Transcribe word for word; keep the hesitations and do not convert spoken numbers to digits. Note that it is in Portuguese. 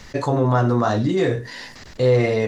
como uma anomalia, é,